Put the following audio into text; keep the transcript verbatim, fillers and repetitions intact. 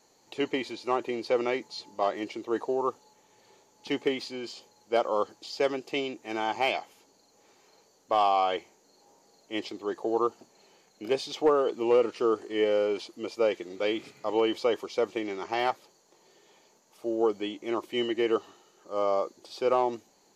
two pieces nineteen seven eighths by inch and three quarter, two pieces that are seventeen and a half by inch and three quarter. And this is where the literature is mistaken. They, I believe, say for seventeen and a half for the inner fumigator uh, to sit on.